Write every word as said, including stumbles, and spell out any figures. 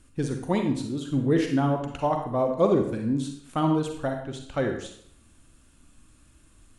His acquaintances, who wished now to talk about other things, found this practice tiresome.